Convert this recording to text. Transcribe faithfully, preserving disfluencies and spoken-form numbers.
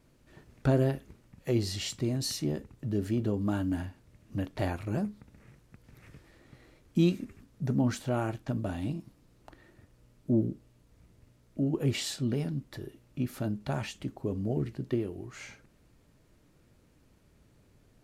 para a existência da vida humana na Terra e demonstrar também o, o excelente e fantástico amor de Deus